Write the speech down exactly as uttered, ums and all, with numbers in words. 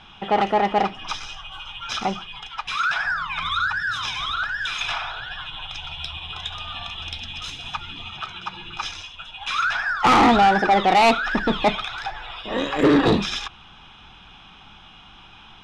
Corre, corre, corre. Ahí. Ah, no, no se puede correr.